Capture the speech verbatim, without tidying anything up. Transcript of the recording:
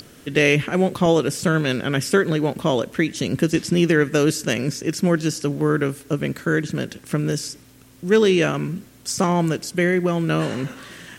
today. I won't call it a sermon, and I certainly won't call it preaching, because it's neither of those things. It's more just a word of, of encouragement from this really um, psalm that's very well known.